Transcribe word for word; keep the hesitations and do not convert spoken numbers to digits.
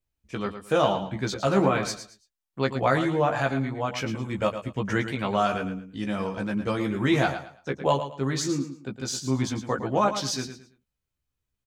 particular film, because otherwise, like, why are you having me watch a movie about people drinking a lot and, you know, and then going into rehab? It's like, well, the reason that this movie is important to watch is it